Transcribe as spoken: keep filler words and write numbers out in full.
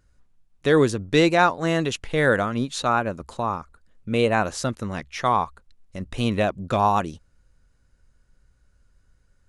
There was a big outlandish parrot on each side of the clock, made out of something like chalk and painted up gaudy.